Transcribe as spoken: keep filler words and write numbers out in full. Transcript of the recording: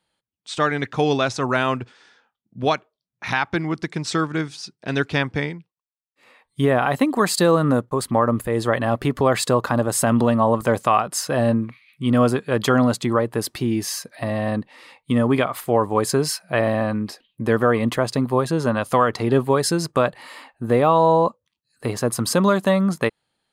starting to coalesce around what happened with the Conservatives and their campaign? Yeah, I think we're still in the postmortem phase right now. People are still kind of assembling all of their thoughts. And, you know, as a, a journalist, you write this piece and, you know, we got four voices and they're very interesting voices and authoritative voices, but they all, they said some similar things. They